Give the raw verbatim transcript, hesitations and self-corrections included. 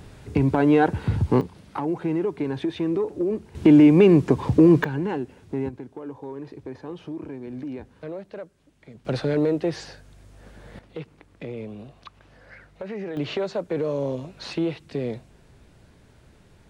empañar ¿no? a un género que nació siendo un elemento, un canal mediante el cual los jóvenes expresaban su rebeldía. La nuestra, eh, personalmente, es, es eh, no sé si religiosa, pero sí este,